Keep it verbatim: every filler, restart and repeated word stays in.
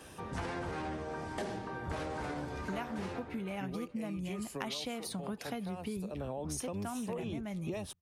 L'armée populaire vietnamienne achève son retrait du pays en septembre de la même année.